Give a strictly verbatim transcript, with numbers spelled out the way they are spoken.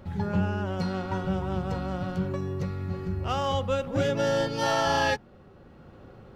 cry. Oh, but women like